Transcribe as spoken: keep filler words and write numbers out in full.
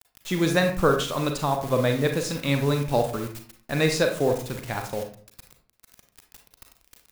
She was then perched on the top of a magnificent ambling palfrey, and they set forth to the castle.